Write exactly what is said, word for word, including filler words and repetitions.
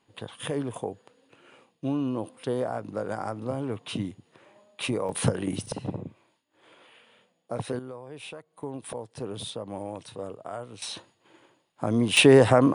خیلی خوب. اون نقطه اول اول رو کی کی آفرید؟ افالله شک کن فاطر السماوات و الارض. همیشه هم